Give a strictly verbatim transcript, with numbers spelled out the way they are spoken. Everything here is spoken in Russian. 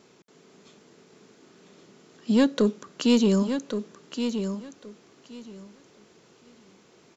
ютуб кирилл ютуб кирилл ютуб кирилл